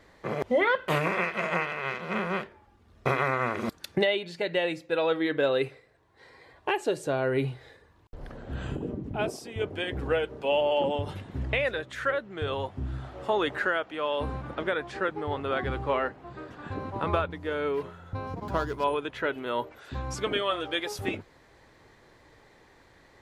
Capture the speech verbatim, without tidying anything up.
Now you just got daddy spit all over your belly. I'm so sorry. I see a big red ball. And a treadmill. Holy crap, y'all. I've got a treadmill in the back of the car. I'm about to go Target Mall with a treadmill. It's gonna be one of the biggest feet.